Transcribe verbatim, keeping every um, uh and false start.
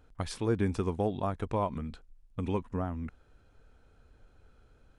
I slid into the vault-like apartment and looked round.